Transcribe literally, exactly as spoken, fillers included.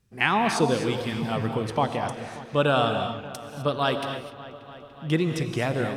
now so that we can uh, record this podcast. But uh, but like getting together